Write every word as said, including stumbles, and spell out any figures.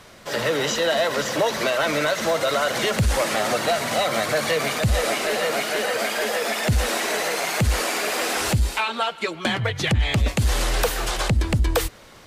The heaviest shit I ever smoked, man. I mean, I smoked a lot of different stuff, man. But that, that, man, that's heavy. That's heavy. That's heavy. That's heavy. I love you, Mary Jane.